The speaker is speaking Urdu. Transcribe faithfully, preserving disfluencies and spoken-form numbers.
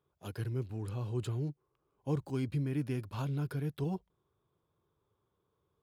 اگر میں بوڑھا ہو جاؤں اور کوئی بھی میری دیکھ بھال نہ کرے تو؟